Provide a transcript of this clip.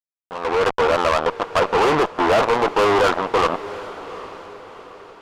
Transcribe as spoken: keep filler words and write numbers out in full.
No le voy a recordar la bandeja paisa. Voy a investigar dónde puedo ir al cinco de los